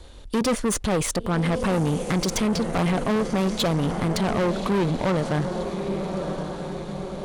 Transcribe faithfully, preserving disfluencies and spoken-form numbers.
Edith was placed upon her pony and attended by her old maid Jenny and her old groom Oliver.